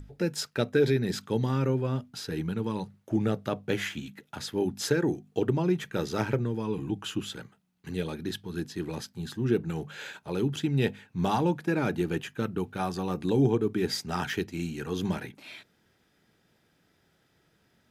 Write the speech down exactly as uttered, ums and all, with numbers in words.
Otec Kateřiny z Komárova se jmenoval Kunata Pešík a svou dceru od malička zahrnoval luxusem. Měla k dispozici vlastní služebnou, ale upřímně málo která děvečka dokázala dlouhodobě snášet její rozmary.